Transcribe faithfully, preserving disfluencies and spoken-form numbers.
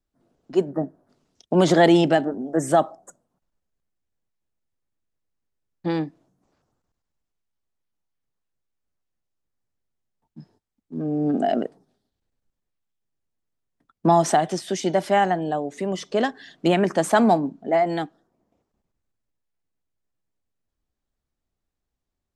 جدا. ومش غريبة ب- بالظبط. مم. مم. ما هو ساعات السوشي ده فعلا لو في مشكلة بيعمل تسمم لأنه.